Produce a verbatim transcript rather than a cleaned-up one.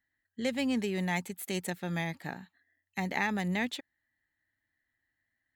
living in the United States of America, and am a nurturer